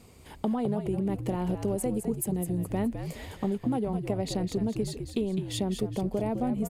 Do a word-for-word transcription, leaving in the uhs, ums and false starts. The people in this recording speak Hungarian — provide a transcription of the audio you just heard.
A mai napig megtalálható az egyik utcanevünkben, amit nagyon kevesen tudnak, és én sem tudtam korábban, hisz